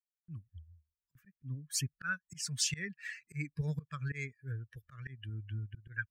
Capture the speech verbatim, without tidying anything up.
Non. En fait, non, c'est pas essentiel. Et pour en reparler, euh, pour parler de, de, de, de la